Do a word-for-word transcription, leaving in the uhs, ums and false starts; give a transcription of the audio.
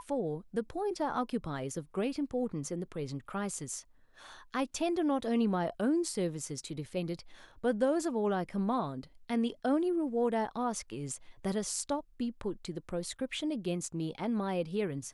four. The point I occupy is of great importance in the present crisis. I tender not only my own services to defend it, but those of all I command, and the only reward I ask is that a stop be put to the proscription against me and my adherents